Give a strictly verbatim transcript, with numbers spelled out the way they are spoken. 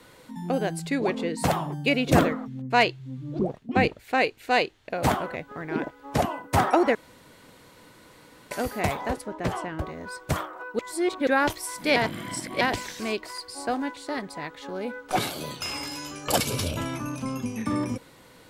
Oh, that's two witches. Get each other. Fight. Fight, fight, fight. Oh, okay. Or not. Oh, they're... Okay, that's what that sound is. Witches drop sticks. That makes so much sense, actually.